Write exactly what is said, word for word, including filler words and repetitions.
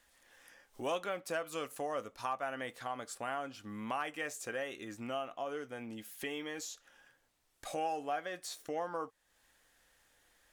Welcome to episode four of the Pop Anime Comics Lounge. My guest today is none other than the famous Paul Levitz, former